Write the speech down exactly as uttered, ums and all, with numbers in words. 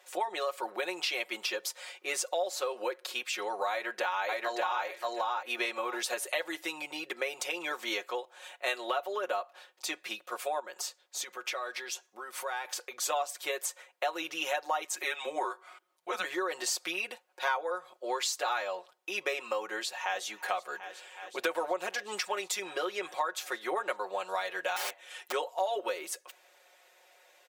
Formula for winning championships is also what keeps your ride or die ride or alive, die alive. eBay Motors has everything you need to maintain your vehicle and level it up to peak performance. Superchargers, roof racks, exhaust kits, L E D headlights, and more. Whether you're into speed, power, or style, eBay Motors has you covered. With over one hundred twenty-two million parts for your number one ride or die, you'll always